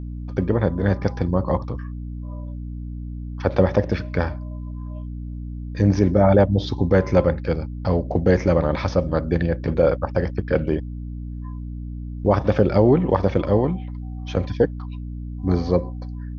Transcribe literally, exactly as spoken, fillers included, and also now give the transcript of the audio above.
كنت تجيبها الدنيا هتكتل معاك اكتر، فانت محتاج تفكها. انزل بقى عليها بنص كوبايه لبن كده او كوبايه لبن على حسب ما الدنيا تبدا محتاجه تفك قد ايه. واحده في الاول واحده في الاول عشان تفك. بالظبط.